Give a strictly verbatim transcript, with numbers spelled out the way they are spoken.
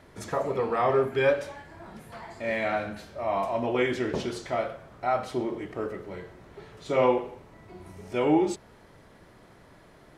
It's cut with a router bit, and uh, on the laser it's just cut absolutely perfectly. So those